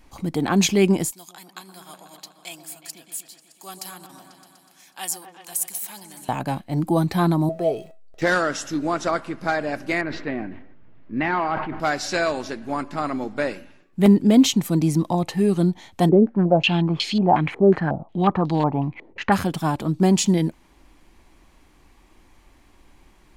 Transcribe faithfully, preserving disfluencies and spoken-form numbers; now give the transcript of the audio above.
Auch mit den Anschlägen ist noch ein anderer Ort eng verknüpft. Guantanamo, also das Gefangenenlager in Guantanamo Bay. Terrorists who once occupied Afghanistan now occupy cells at Guantanamo Bay. Wenn Menschen von diesem Ort hören, dann denken wahrscheinlich viele an Folter, Waterboarding, Stacheldraht und Menschen in